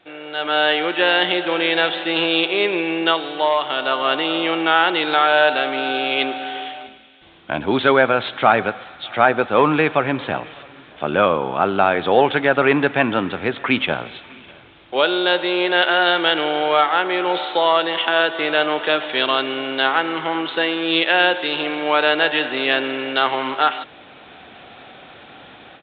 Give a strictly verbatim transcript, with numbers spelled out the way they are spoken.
إنما يجاهد لنفسه إن الله لغني عن العالمين. And whosoever striveth, striveth only for himself. For lo, Allah is altogether independent of his creatures. والذين آمنوا وعملوا الصالحات لنكفرن عنهم سيئاتهم ولنجزينهم أحسن